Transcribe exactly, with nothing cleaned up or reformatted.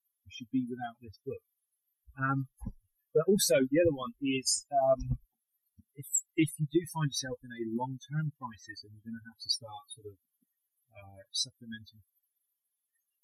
you should be without this book. Um, but also, the other one is um, if if you do find yourself in a long-term crisis and you're going to have to start sort of uh, supplementing